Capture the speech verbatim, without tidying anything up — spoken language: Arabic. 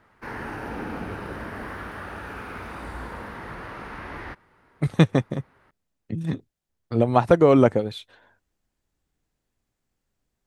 لما احتاج اقول لك يا باشا.